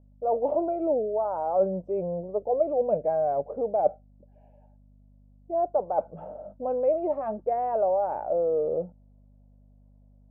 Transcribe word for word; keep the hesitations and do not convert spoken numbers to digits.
เราก็ไม่รู้อ่ะเอาจริงๆเราก็ไม่รู้เหมือนกันคือแบบเนี่ยแต่แบบมันไม่มีทางแก้แล้วอ่ะเออ